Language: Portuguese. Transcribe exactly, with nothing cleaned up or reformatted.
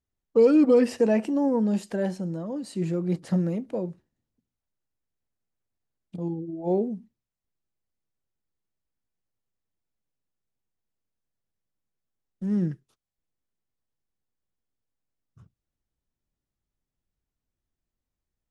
Mano, mas será que não, não estressa não esse jogo aí também, pô? O WoW? Hum,